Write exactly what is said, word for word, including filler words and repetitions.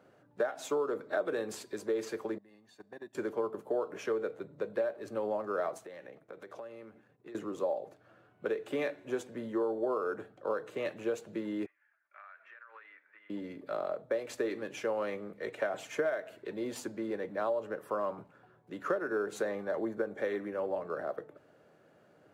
That sort of evidence is basically being submitted to the clerk of court to show that the, the debt is no longer outstanding, that the claim is resolved. But it can't just be your word, or it can't just be uh, generally the uh, bank statement showing a cash check. It needs to be an acknowledgement from the creditor saying that we've been paid, we no longer have it.